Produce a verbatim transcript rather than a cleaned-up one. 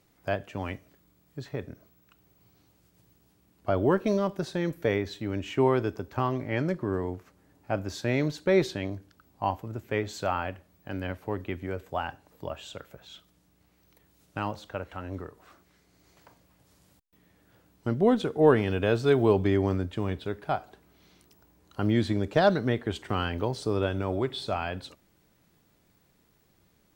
that joint is hidden. By working off the same face, you ensure that the tongue and the groove have the same spacing off of the face side and therefore give you a flat, flush surface. Now let's cut a tongue and groove. My boards are oriented as they will be when the joints are cut. I'm using the cabinet maker's triangle so that I know which sides